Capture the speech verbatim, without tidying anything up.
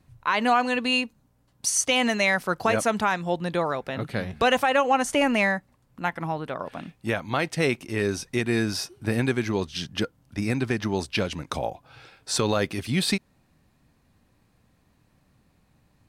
I know I'm going to be standing there for quite yep. some time holding the door open. Okay. But if I don't want to stand there, I'm not going to hold the door open. Yeah, my take is it is the individual's ju- the individual's judgment call. So, like, if you see